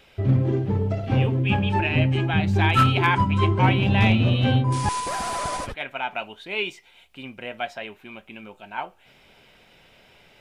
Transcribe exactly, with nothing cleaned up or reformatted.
Eu em breve vai sair rapidinho, olha ele aí. Eu quero falar pra vocês que em breve vai sair o filme aqui no meu canal.